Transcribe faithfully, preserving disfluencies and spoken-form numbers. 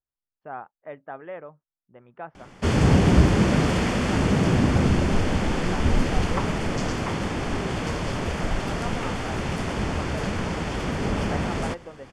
O sea, el tablero de mi casa. Donde